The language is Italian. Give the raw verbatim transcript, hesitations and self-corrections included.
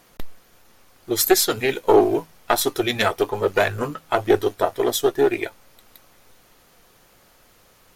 Lo stesso Neil Howe ha sottolineato come Bannon abbia adottato la sua teoria.